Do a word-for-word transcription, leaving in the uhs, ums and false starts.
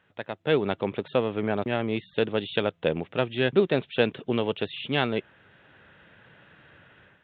Taka pełna, kompleksowa wymiana miała miejsce dwadzieścia lat temu. Wprawdzie był ten sprzęt unowocześniany